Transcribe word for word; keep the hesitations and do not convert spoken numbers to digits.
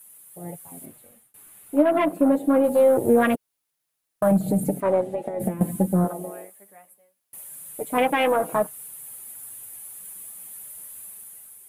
four to five inches. We don't have too much more to do. We want to challenge just to kind of make our graphics a little more progressive. We're trying to find a more